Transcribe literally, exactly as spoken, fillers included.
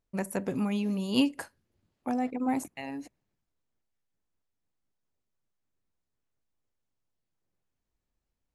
that's a bit more unique or like immersive.